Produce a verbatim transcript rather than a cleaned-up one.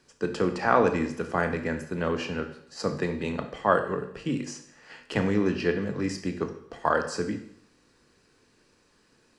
The totality is defined against the notion of something being a part or a piece. Can we legitimately speak of parts of each?